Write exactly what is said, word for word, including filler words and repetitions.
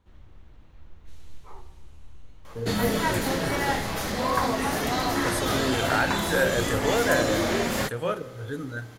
É terror? É terror? Imagino, né?